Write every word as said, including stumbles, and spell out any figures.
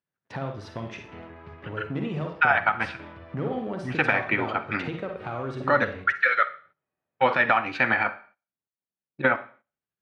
Erectile dysfunction. And like many health ได้ครับไม่ problems, ใช่ no one wants ไม่ to ใช่แบค talk บิลครับ about อื or ม take up hours of ก็ your เดี๋ยว day ไปเจอกับโพไซดอนอีกใช่ไหมครับเดี๋ยว